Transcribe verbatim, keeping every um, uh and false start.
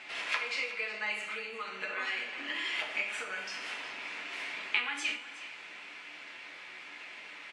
Make sure you get a nice green one though, right? Excellent. And once you